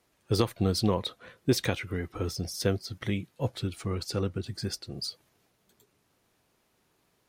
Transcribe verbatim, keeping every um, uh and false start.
As often as not, this category of persons sensibly opted for a celibate existence.